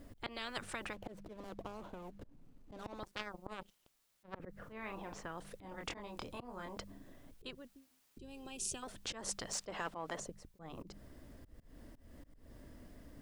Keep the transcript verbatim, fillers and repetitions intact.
And now that Frederick has given up all hope, and almost our wish of ever clearing himself and returning to England, it would be doing myself justice to have all this explained.